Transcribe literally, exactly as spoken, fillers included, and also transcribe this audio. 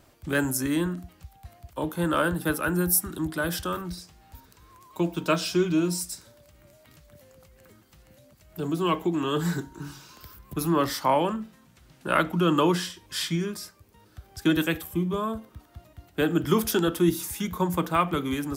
Wir werden sehen. Okay, nein, ich werde es einsetzen im Gleichstand. Guck, ob du das schildest. Da müssen wir mal gucken, ne? Müssen wir mal schauen. Ja, guter No-Shield. Jetzt gehen wir direkt rüber. Wäre mit Luftschild natürlich viel komfortabler gewesen.